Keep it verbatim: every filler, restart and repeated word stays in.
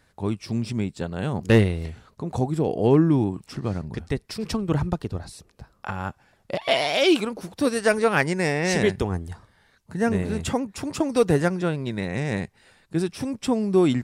거의 중심에 있잖아요. 네. 그럼 거기서 어디로 출발한 거예요? 그때 충청도를 한 바퀴 돌았습니다. 아, 에이, 그럼 국토대장정 아니네. 십 일 동안요. 그냥 네. 그 청, 충청도 대장정이네. 그래서 충청도 일,